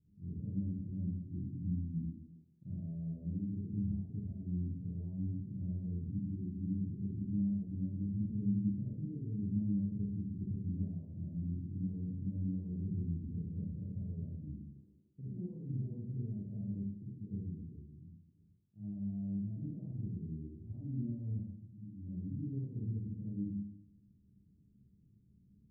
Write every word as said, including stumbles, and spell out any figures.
How do you know, you know, you do local business studies,